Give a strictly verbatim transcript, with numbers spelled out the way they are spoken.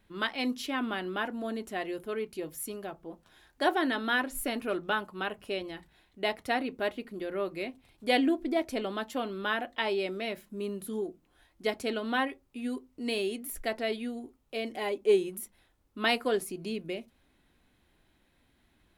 ma en chairman mar Monetary Authority of Singapore, Gavana mar Central Bank mar Kenya, Daktari Patrick Njoroge, jalup jatelo machon mar I M F Minzuu, jatelo mar UNAIDS kata UNAIDS Michael Sidibe,